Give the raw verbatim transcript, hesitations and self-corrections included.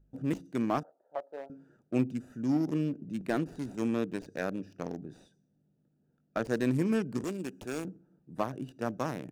noch nicht gemacht hatte, und die Fluren die ganze Summe des Erdenstaubes. Als er den Himmel gründete, war ich dabei.